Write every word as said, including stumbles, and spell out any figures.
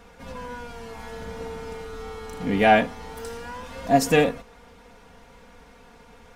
Here we go. That's the